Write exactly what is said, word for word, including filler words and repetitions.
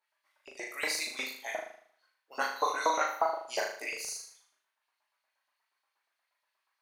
de Chrissy Whitman, una coreógrafa y actriz.